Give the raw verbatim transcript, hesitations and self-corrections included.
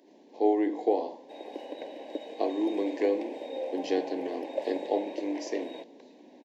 Ho-Rih-Hua, Arumugam Vijiaratnam, and Ong Kim Seng.